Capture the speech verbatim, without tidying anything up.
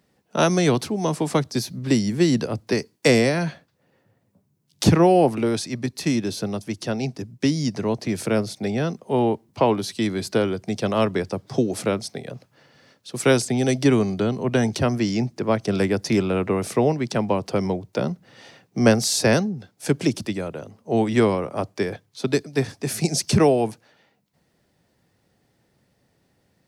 Nej, men jag tror man får faktiskt bli vid att det är kravlös i betydelsen att vi kan inte bidra till frälsningen. Och Paulus skriver istället, ni kan arbeta på frälsningen. Så frälsningen är grunden och den kan vi inte varken lägga till eller dra ifrån. Vi kan bara ta emot den. Men sen förpliktigar den och gör att det... Så det, det, det finns krav